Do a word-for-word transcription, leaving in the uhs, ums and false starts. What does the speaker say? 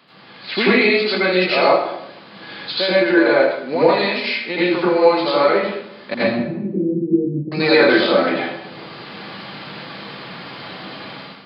three eighths of an inch up, centered at one inch in from one side and from the other side.